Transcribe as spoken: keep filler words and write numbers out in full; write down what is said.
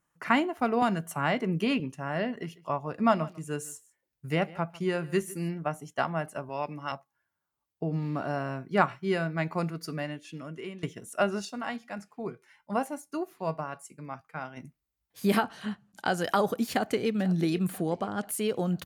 keine verlorene Zeit, im Gegenteil, ich brauche immer noch dieses Wertpapierwissen, was ich damals erworben habe, um, äh, ja, hier mein Konto zu managen und Ähnliches. Also, ist schon eigentlich ganz cool. Und was hast du vor Bazi gemacht, Karin? Ja, also auch ich hatte eben ein Leben vor Bazi und